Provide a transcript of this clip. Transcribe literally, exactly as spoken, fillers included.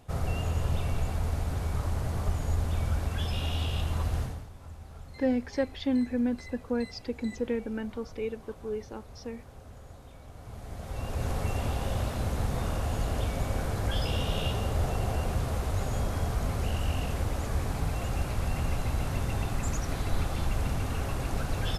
The exception permits the courts to consider the mental state of the police officer.